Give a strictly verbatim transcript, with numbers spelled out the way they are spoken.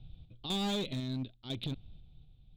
I and I can